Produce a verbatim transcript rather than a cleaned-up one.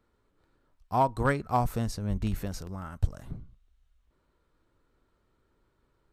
All great offensive and defensive line play.